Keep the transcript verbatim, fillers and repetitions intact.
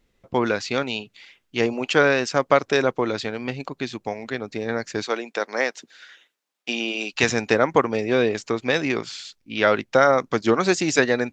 población y, y hay mucha de esa parte de la población en México que supongo que no tienen acceso al internet y que se enteran por medio de estos medios. Y ahorita, pues yo no sé si se hayan